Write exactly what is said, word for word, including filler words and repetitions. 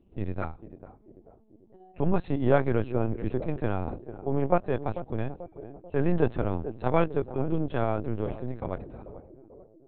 일이다. 존맛이 이야기를 쓴 뷰트켄트나 오밀바트의 파수꾼에 셀린저처럼 자발적 은둔자들도 있으니까 말이다.